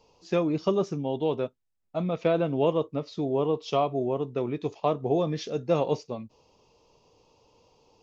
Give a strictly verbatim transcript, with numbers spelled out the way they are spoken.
روسيا ويخلص الموضوع ده. اما فعلا ورط نفسه وورط شعبه وورط دولته في حرب هو مش قدها اصلا.